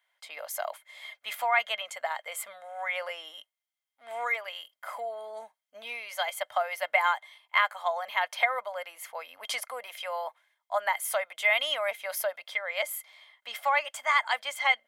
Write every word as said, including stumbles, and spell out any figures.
to yourself. Before I get into that, there's some really, really cool news, I suppose, about alcohol and how terrible it is for you, which is good if you're on that sober journey or if you're sober curious. Before I get to that, I've just had